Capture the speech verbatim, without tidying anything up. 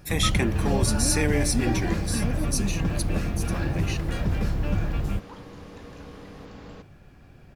Fish can cause serious injuries, the physician explains to the patient.